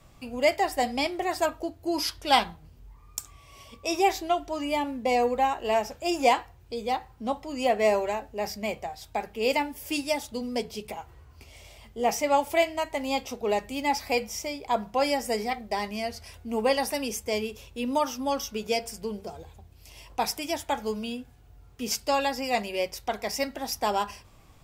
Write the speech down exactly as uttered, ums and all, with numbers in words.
figuretes de membres del Ku Klux Klan. Elles no podien veure les... Ella, ella no podia veure les netes perquè eren filles d'un mexicà. La seva ofrenda tenia xocolatines Hershey, ampolles de Jack Daniels, novel·les de misteri i molts, molts bitllets d'un dòlar. Pastilles per dormir, pistoles i ganivets perquè sempre estava